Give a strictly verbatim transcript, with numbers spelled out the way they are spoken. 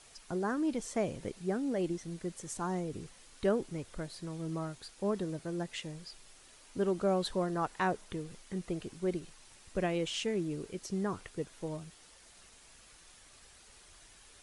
Allow me to say that young ladies in good society don't make personal remarks or deliver lectures. Little girls who are not out do it and think it witty, but I assure you it's not good form.